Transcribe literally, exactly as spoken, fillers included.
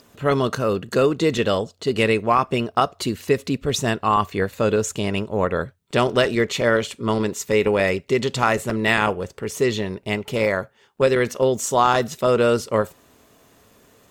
Promo code GODIGITAL to get a whopping up to fifty percent off your photo scanning order. Don't let your cherished moments fade away. Digitize them now with precision and care. Whether it's old slides, photos, or